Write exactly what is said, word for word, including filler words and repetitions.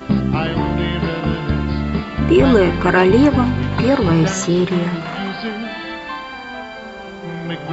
Белая королева, первая серия.